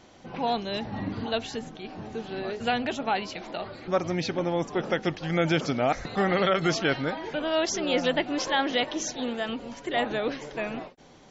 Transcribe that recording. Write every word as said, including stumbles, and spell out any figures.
Kłony dla wszystkich, którzy zaangażowali się w to. Bardzo mi się podobał spektakl Piwna dziewczyna. Był naprawdę świetny. Podobał się nieźle, tak myślałam, że jakiś film tam w tle był z tym.